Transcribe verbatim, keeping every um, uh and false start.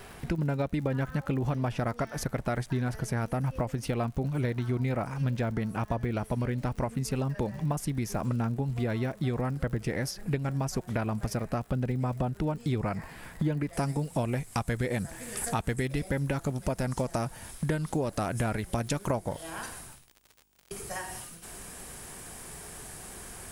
Itu menanggapi banyaknya keluhan masyarakat, Sekretaris Dinas Kesehatan Provinsi Lampung, Lady Yunira, menjamin apabila pemerintah Provinsi Lampung masih bisa menanggung biaya iuran B P J S dengan masuk dalam peserta penerima bantuan iuran yang ditanggung oleh A P B N, A P B D Pemda Kabupaten Kota, dan kuota dari pajak rokok.